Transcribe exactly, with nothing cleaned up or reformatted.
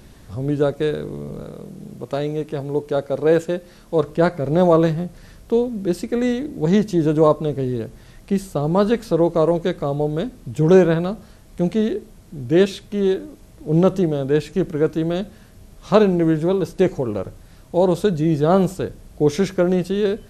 हम भी जाके बताएंगे कि हम लोग क्या कर रहे थे और क्या करने वाले हैं। तो बेसिकली वही चीज़ है जो आपने कही है कि सामाजिक सरोकारों के कामों में जुड़े रहना, क्योंकि देश की उन्नति में, देश की प्रगति में हर इंडिविजुअल स्टेक होल्डर है और उसे जी जान से कोशिश करनी चाहिए